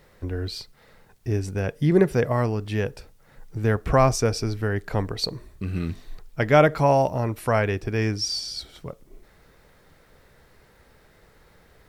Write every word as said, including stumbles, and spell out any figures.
is that even if they are legit, their process is very cumbersome. Mm-hmm. I got a call on Friday. Today's what?